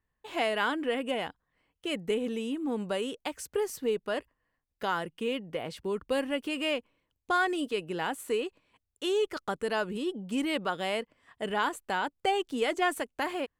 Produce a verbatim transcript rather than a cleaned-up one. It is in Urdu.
حیران رہ گیا کہ دہلی ممبئی ایکسپریس وے پر کار کے ڈیش بورڈ پر رکھے گئے پانی کے گلاس سے ایک قطرہ بھی گرے بغیر راستہ طے کیا جا سکتا ہے۔